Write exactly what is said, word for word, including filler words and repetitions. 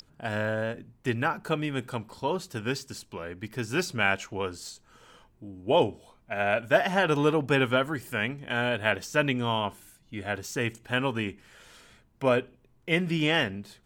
uh, did not come even come close to this display, because this match was, whoa. Uh, that had a little bit of everything. Uh, it had a sending off. You had a safe penalty. But in the end,